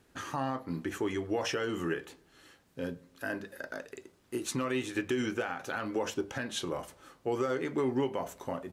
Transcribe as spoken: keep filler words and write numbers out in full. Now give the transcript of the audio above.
harden before you wash over it, uh, and uh, it's not easy to do that and wash the pencil off, although it will rub off quite